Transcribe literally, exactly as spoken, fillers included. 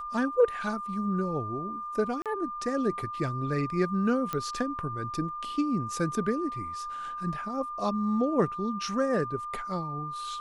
I would have you know that I am a delicate young lady of nervous temperament and keen sensibilities, and have a mortal dread of cows.